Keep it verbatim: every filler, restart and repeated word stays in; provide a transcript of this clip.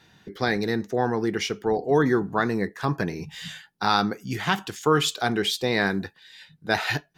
playing an informal leadership role, or you're running a company, um, you have to first understand that